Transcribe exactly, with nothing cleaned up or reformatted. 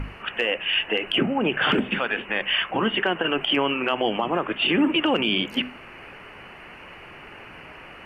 で今日に関してはですね、この時間帯の気温がもう間もなくじゅうにどに